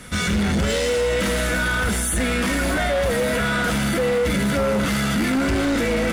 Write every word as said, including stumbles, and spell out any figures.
When I see you later, baby, you